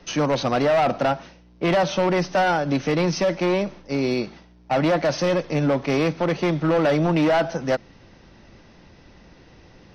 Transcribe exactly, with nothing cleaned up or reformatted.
Rosa María Bartra, era sobre esta diferencia que eh, habría que hacer en lo que es, por ejemplo, la inmunidad de